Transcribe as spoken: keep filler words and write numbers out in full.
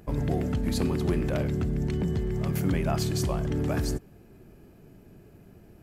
on the wall through someone's window. And for me, that's just like the best.